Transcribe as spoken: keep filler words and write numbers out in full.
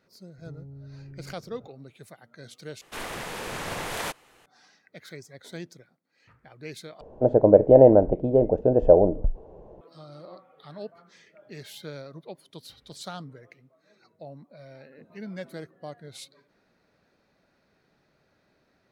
te hebben. Het gaat er ook om dat je vaak uh, stress, et cetera, et cetera. Nou, deze se convertían en mantequilla en cuestión de segundos. Uh, aan op is uh, roept op tot, tot samenwerking om uh, in een netwerkpartners